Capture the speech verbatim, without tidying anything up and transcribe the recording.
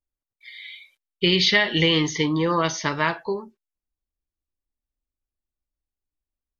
Ella le enseñó a Sadako